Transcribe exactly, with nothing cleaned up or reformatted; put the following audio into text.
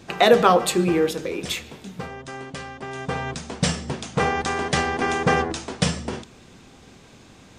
at about two years of age.